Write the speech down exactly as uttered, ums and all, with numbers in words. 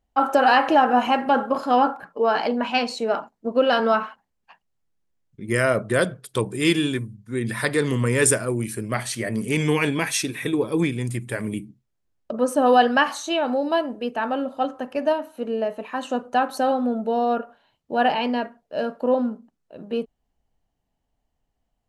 اكتر اكله بحب اطبخها وك... والمحاشي بقى بكل انواعها. يا بجد؟ طب ايه اللي الحاجة المميزة قوي في المحشي؟ يعني ايه النوع المحشي الحلو قوي اللي انت بتعمليه؟ بص، هو المحشي عموما بيتعمل له خلطه كده في ال- في الحشوه بتاعته، سواء ممبار، ورق عنب، آه، كرنب.